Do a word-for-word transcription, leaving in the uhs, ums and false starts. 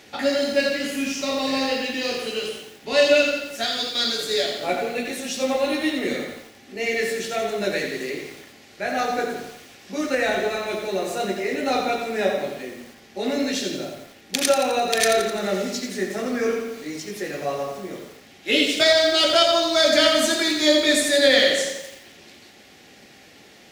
Hakkınızdaki suçlamaları biliyorsunuz. Buyurun savunmanızı yapın. Hakkımdaki suçlamaları bilmiyorum. Neyle suçlandığını da belli değil. Ben avukatım. Burada yargılanmakta olan sanıkenin avukatlığını yapmaktayım. Onun dışında bu davada yargılanan hiç kimseyi tanımıyorum ve hiç kimseyle bağlantım yok. Hiç beyanlarda bulunacağınızı bildirmişsiniz.